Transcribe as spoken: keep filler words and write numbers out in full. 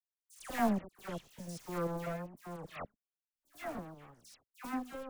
Some questions will learn over. Millions. Are they